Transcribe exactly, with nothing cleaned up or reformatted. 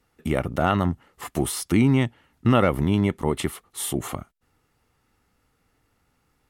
Иорданом, в пустыне, на равнине против Суфа.